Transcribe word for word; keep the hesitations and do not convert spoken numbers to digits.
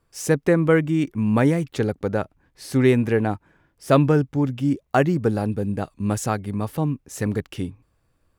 ꯁꯦꯞꯇꯦꯝꯕꯔꯒꯤ ꯃꯌꯥꯏ ꯆꯜꯂꯛꯄꯗ ꯁꯨꯔꯦꯟꯗ꯭ꯔꯅ ꯁꯝꯕꯜꯄꯨꯔꯒꯤ ꯑꯔꯤꯕ ꯂꯥꯟꯕꯟꯗ ꯃꯁꯥꯒꯤ ꯃꯐꯝ ꯁꯦꯝꯒꯠꯈꯤ꯫